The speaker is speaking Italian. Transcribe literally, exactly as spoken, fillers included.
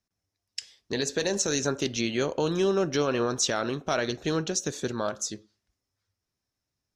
Nell'esperienza di Sant'Egidio, ognuno, giovane o anziano, impara che il primo gesto è fermarsi.